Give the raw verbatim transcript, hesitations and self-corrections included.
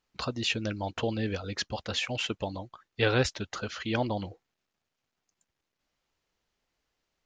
traditionnellement tournés vers l'exportation cependant, et restent très friands en eau.